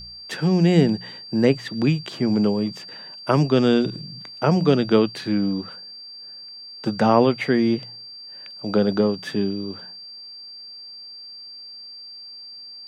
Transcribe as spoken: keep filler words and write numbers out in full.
Tune in next week, humanoids. I'm gonna I'm gonna go to the Dollar Tree. I'm gonna go to